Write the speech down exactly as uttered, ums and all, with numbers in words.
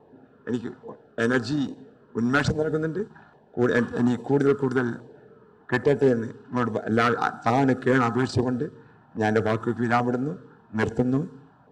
എനിക്ക് എനർജി ഉന്മേഷം നൽകുന്നുണ്ട്. ഇനി കൂടുതൽ കൂടുതൽ കിട്ടട്ടെ എന്ന് നിങ്ങളോട് എല്ലാ താഴെ കേണ് അപേക്ഷിച്ചുകൊണ്ട് ഞാൻ എൻ്റെ വാക്കുകൾക്ക് വിരാമിടുന്നു, നിർത്തുന്നു.